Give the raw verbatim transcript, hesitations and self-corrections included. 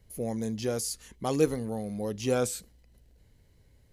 formed in just my living room or just